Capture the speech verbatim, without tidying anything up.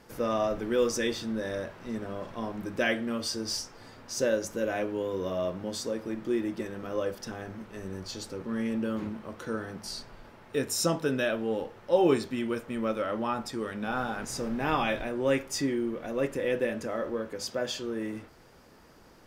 Uh, the realization that, you know, um, the diagnosis says that I will uh, most likely bleed again in my lifetime, and it's just a random occurrence. It's something that will always be with me whether I want to or not. So now I, I like to I like to add that into artwork, especially